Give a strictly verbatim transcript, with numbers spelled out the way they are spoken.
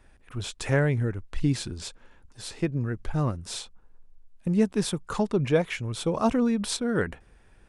It was tearing her to pieces, this hidden repellence. And yet this occult objection was so utterly absurd.